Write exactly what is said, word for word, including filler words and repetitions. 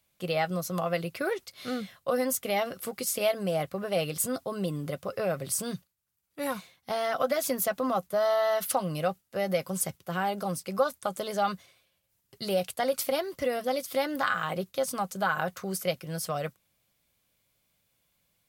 skrev noe som var veldig kult. Mm. Og hun skrev fokuser mer på bevegelsen og mindre på øvelsen. Ja. Eh, og det synes jeg på en måte fanger opp det konseptet her ganske godt. At det liksom, lek deg litt frem, prøv deg litt frem. Det er ikke sånn at det er to streker under svaret.